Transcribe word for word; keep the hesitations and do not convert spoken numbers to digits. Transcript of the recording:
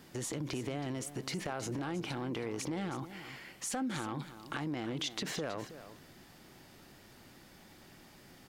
as empty then as the two thousand nine calendar is now, somehow I managed to fill.